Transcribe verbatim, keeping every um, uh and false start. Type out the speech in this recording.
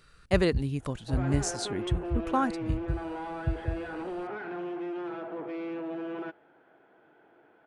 Evidently he thought it unnecessary to reply to me.